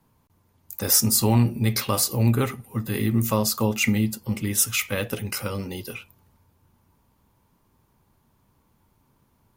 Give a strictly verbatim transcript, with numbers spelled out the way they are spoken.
Dessen Sohn Niklas Unger wurde ebenfalls Goldschmied und ließ sich später in Köln nieder.